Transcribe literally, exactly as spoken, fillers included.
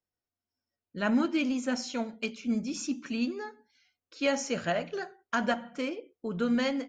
La modélisation est une discipline qui a ses règles, adaptées au domaine